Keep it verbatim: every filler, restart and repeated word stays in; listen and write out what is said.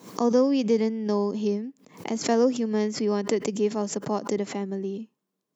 Although we didn't know him, as fellow humans we wanted to give our support to the family.